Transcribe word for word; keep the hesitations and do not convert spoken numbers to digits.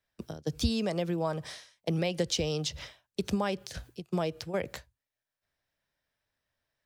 uh, the team and everyone and make the change, it might it might work.